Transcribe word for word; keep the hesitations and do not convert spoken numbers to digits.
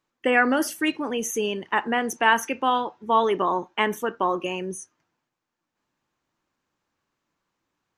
They are most frequently seen at men's basketball, volleyball, and football games.